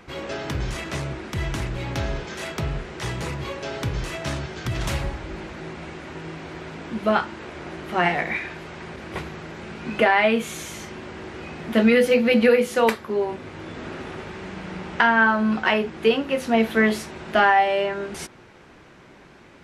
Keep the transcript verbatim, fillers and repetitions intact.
But fire. Guys, the music video is so cool. Um, I think it's my first time